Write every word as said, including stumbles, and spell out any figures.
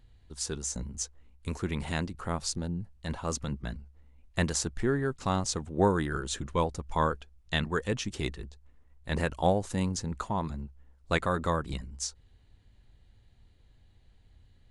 of citizens, including handicraftsmen and husbandmen, and a superior class of warriors who dwelt apart and were educated, and had all things in common, like our guardians.